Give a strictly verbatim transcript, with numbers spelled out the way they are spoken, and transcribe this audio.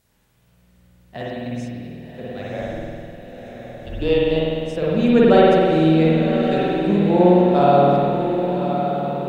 As you can see, put my card. Good. So we would like to be the Google of